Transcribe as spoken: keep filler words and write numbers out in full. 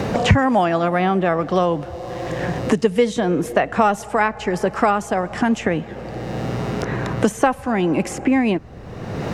turmoil around our globe, the divisions that cause fractures across our country, the suffering experienced